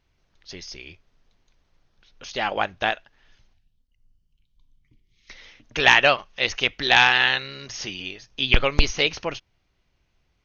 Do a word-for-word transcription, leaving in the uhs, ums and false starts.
Sí, sí. Hostia, aguantar. Claro, es que plan. Sí. Y yo con mis seis por